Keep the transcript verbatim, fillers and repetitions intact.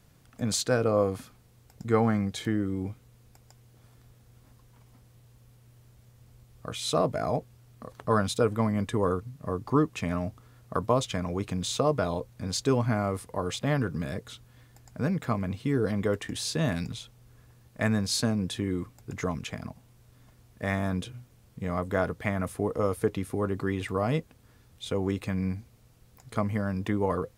instead of going to our sub out, or instead of going into our, our group channel, our bus channel, we can sub out and still have our standard mix, and then come in here and go to sends, and then send to the drum channel. And you know, I've got a pan of four, uh, fifty-four degrees right, so we can come here and do our